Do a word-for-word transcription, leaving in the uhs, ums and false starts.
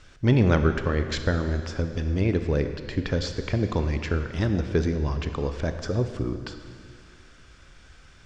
Many laboratory experiments have been made of late to test the chemical nature and the physiological effects of foods.